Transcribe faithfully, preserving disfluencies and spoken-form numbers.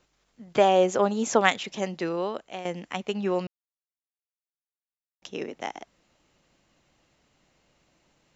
there is only so much you can do, and I think you will be okay with that.